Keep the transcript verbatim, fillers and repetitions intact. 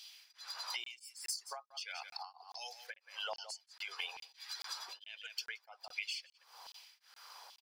These structures are often lost during laboratory cultivation.